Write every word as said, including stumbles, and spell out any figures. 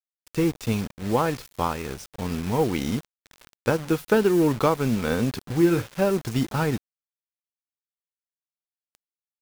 stating wildfires on Maui that the federal government will help the island